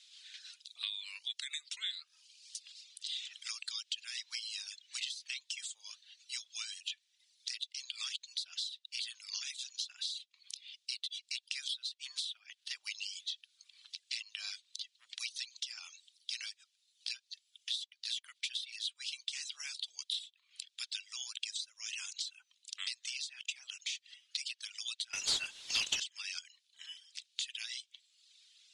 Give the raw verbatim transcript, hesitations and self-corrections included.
our opening prayer. Lord God, today we uh, we just thank you for your word that enlightens us, it enlivens us, it it gives us insight that we need, and uh, we think um, you know the, the scripture says we can gather our thoughts, but the Lord gives the right answer, mm. and there's our challenge, to get the Lord's answer, not just my own. Mm. Today